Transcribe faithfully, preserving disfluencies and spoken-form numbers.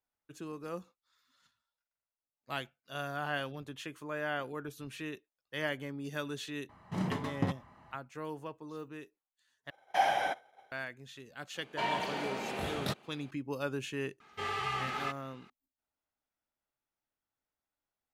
or two ago. Like, uh, I had went to Chick-fil-A, I ordered some shit. They had gave me hella shit. And then I drove up a little bit. And bag and shit. I checked that motherfucker. There was plenty of people, other shit. And, um,